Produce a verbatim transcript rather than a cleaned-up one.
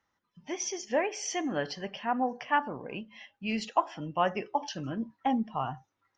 This is very similar to the camel cavalry used often by the Ottoman Empire.